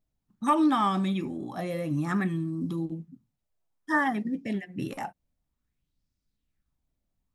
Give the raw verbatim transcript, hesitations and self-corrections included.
ห้องนอนมาอยู่อะไรอย่างเงี้ยมันดูใช่ไม่เป็นระเบียบ